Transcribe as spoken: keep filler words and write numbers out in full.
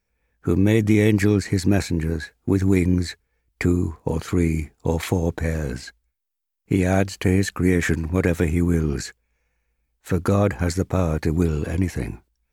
who made the angels his messengers with wings, two or three or four pairs. He adds to his creation whatever he wills, for God has the power to will anything.